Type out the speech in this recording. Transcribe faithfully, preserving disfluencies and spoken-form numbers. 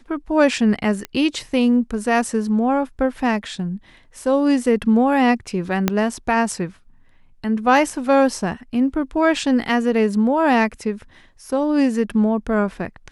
proportion as each thing possesses more of perfection, so is it more active and less passive. And vice versa, in proportion as it is more active, so is it more perfect.